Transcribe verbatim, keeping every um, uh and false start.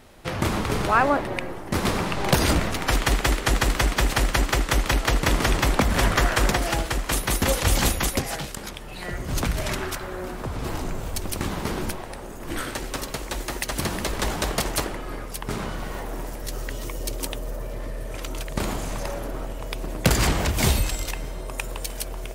Why would...